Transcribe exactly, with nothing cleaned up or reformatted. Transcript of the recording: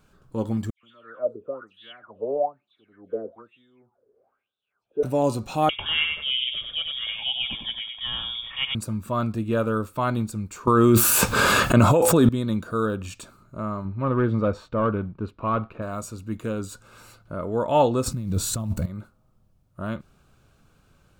Welcome to another episode of Jack of All. Good to be back with you. Jack of All is a podcast. Some fun together, finding some truth, and hopefully being encouraged. Um, one of the reasons I started this podcast is because uh, we're all listening to something, right?